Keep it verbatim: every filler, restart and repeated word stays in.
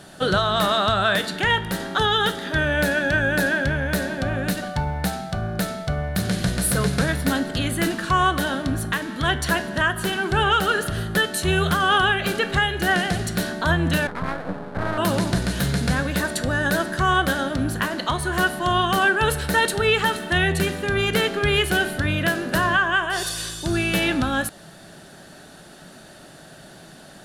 A large gap occurred. So birth month is in columns and blood type that's in rows. The two are independent under oh. Now we have twelve columns and also have four rows. That we have thirty-three degrees of freedom that we must